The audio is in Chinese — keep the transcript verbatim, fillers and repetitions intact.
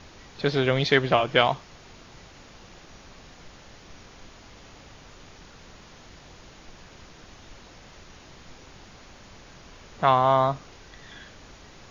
就是容易睡不着觉。啊，